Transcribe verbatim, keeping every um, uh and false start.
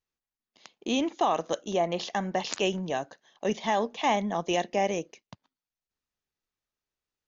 Un ffordd i ennill ambell geiniog oedd hel Ken oddi ar gerrig.